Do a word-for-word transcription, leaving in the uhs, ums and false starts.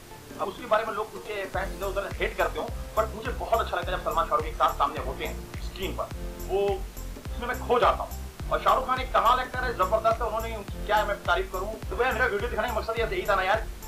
अब उसके बारे में लोग उसके फैंस इधर उधर हेट करते हो, बट मुझे बहुत अच्छा लगता है जब सलमान शाहरुख एक साथ सामने होते हैं स्क्रीन पर, वो उसमें मैं खो जाता हूँ। और शाहरुख खान एक कमाल एक्टर है, जबरदस्त है, उन्होंने क्या मैं तारीफ करूँ। तो भैया मेरा वीडियो दिखाने का मकसद यही था ना यार